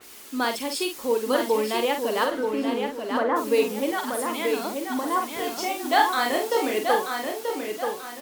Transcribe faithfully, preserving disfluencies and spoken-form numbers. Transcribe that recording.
माझ्याशी खोलवर बोलणाऱ्या कलाकृतींनी मला वेढलेलं असण्यानं मला प्रचंड आनंद मिळतो आनंद मिळतो